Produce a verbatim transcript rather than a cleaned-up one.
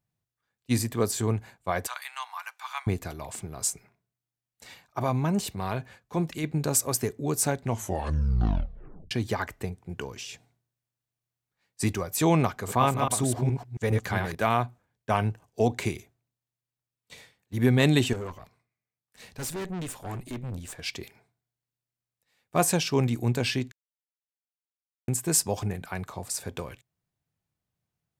Die Situation weiter in normale Parameter laufen lassen. Aber manchmal kommt eben das aus der Urzeit noch vorhandene Jagddenken durch. Situation nach Gefahren absuchen, wenn keine da, dann okay. Liebe männliche Hörer, das werden die Frauen eben nie verstehen. Was ja schon die Unterschiede des Wochenendeinkaufs verdeutlicht.